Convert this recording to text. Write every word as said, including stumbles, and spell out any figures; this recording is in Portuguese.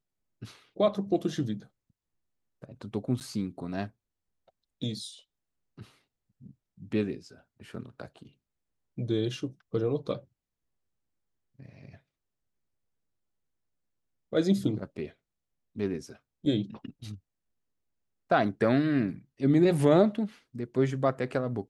Quatro pontos de vida. Tá, então tô com cinco, né? Isso. Beleza, deixa eu anotar aqui. Deixo, pode anotar. É, Mas enfim, H P. Beleza. e aí? Tá, então eu me levanto depois de bater aquela bo-